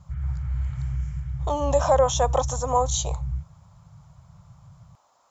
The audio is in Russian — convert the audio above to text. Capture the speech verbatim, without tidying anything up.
да хорошая просто замолчи